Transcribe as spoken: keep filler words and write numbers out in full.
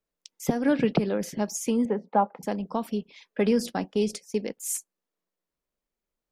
Several retailers have since stopped selling coffee produced by caged civets.